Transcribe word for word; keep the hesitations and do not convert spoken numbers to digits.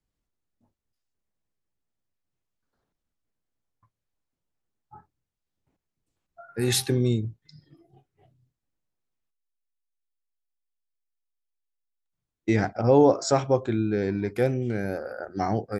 يشتم مين؟ يعني هو صاحبك اللي اللي كان آه، معه